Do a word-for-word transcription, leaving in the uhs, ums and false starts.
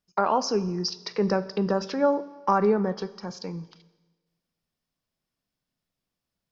are also used to conduct industrial audiometric testing.